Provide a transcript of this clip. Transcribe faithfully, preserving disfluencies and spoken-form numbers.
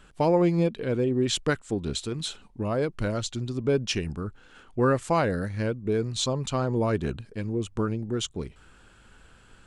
Following it at a respectful distance, Raya passed into the bedchamber, where a fire had been some time lighted and was burning briskly.